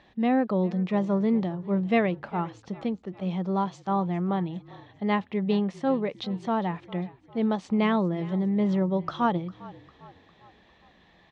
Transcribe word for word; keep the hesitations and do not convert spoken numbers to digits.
Marigold and Dressalinda were very cross to think that they had lost all their money, and after being so rich and sought after, they must now live in a miserable cottage.